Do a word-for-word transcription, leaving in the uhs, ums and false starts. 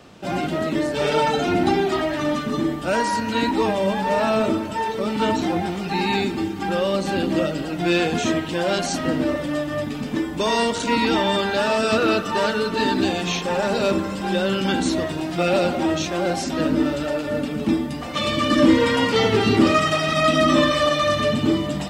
از نگاهم تو نخوندی راز قلب شکستم، با خیالت در دل شب گرم صحبت نشستم.